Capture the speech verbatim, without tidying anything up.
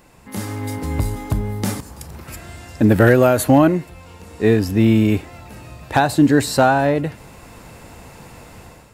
And the very last one is the passenger side